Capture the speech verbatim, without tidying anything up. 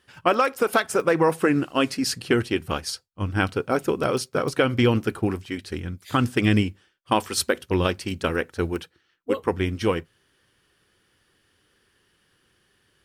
I liked the fact that they were offering I T security advice on how to. I thought that was that was going beyond the Call of Duty and the kind of thing any half respectable I T director would would well, probably enjoy.